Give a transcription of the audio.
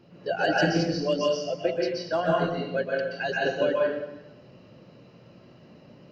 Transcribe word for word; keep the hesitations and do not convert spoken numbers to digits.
The alchemist was a bit daunting, but as the word